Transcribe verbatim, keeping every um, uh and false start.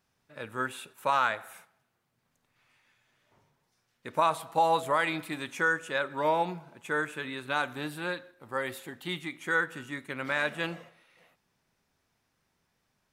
at verse five. The Apostle Paul is writing to the church at Rome, a church that he has not visited, a very strategic church, as you can imagine.